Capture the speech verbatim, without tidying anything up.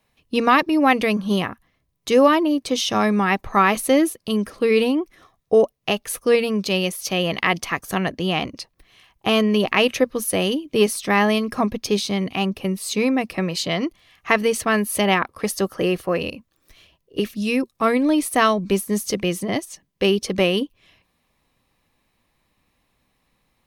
You might be wondering here, do I need to show my prices including or excluding G S T and add tax on at the end? And the A C C C, the Australian Competition and Consumer Commission, have this one set out crystal clear for you. If you only sell business to business, B to B,